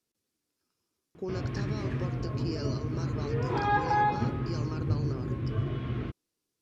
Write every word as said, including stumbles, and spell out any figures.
Connectava el port de Kiel al mar Bàltic amb l'Elba i el mar del Nord.